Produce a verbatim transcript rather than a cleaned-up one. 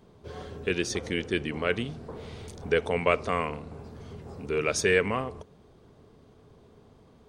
et de sécurité du Mali, des combattants de la C M A.